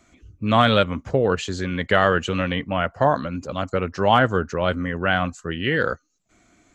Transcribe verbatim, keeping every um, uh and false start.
nine eleven Porsche is in the garage underneath my apartment, and I've got a driver driving me around for a year.